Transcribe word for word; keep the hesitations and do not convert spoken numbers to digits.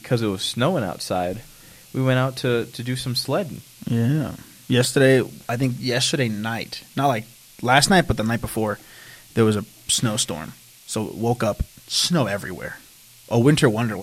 because it was snowing outside, we went out to, to do some sledding. Yeah. Yesterday, I think yesterday night, not like last night, but the night before, there was a snowstorm. So woke up, snow everywhere. A winter wonderland.